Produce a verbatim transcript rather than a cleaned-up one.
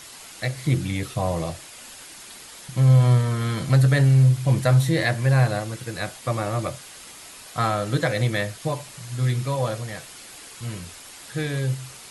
Active Recall เหรออืมมันจะเป็นผมจำชื่อแอปไม่ได้แล้วมันจะเป็นแอปประมาณว่าแบบอ่ารู้จักไอันนี้ไหมพวก Duolingo อะไรพวกเนี้ยอืมคือ